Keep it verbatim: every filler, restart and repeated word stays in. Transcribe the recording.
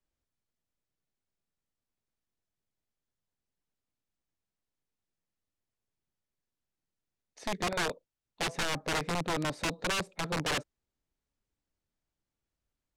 Sí, claro. O sea, por ejemplo, nosotros a comparación